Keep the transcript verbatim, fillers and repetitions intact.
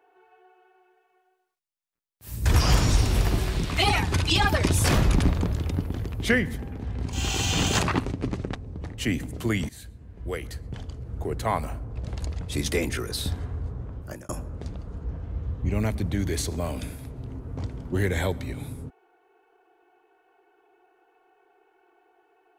There! The others! Chief! Chief, please, wait. Cortana. She's dangerous. I know. You don't have to do this alone. We're here to help you.